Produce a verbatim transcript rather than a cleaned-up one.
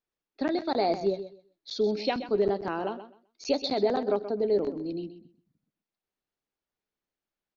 Tra le falesie, su un fianco della cala, si accede alla Grotta delle Rondini.